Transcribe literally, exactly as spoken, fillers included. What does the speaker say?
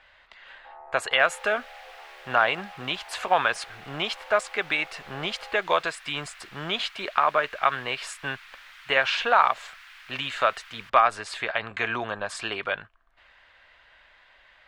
Das erste: Nein, nichts Frommes, nicht das Gebet, nicht der Gottesdienst, nicht die Arbeit am Nächsten. Der Schlaf liefert die Basis für ein gelungenes Leben.